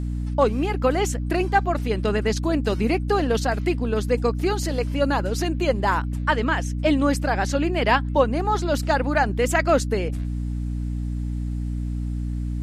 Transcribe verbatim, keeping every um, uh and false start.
Hoy miércoles, treinta por ciento de descuento directo en los artículos de cocción seleccionados en tienda. Además, en nuestra gasolinera ponemos los carburantes a coste.